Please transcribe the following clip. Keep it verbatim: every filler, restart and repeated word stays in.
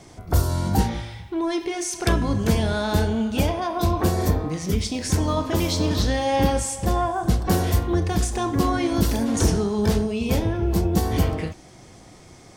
Мой беспробудный ангел, без лишних слов и лишних жестов, мы так с тобою танцуем.